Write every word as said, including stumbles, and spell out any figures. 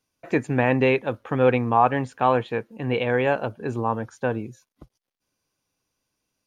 its mandate of promoting modern scholarship in the area of Islamic studies.